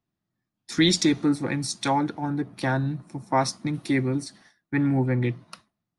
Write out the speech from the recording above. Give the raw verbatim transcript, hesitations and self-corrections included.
Three staples were installed on the cannon for fastening cables when moving it.